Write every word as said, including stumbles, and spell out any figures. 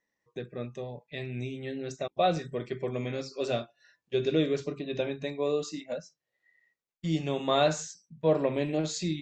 de pronto en niños no es tan fácil, porque por lo menos, o sea, yo te lo digo es porque yo también tengo dos hijas y no más, por lo menos si